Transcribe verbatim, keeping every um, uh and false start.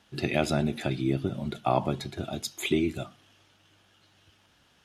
er seine Karriere und arbeitete als Pfleger.